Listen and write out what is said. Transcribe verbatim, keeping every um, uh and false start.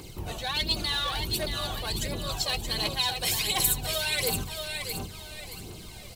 We're driving now and triple, quadruple check that I have my passport.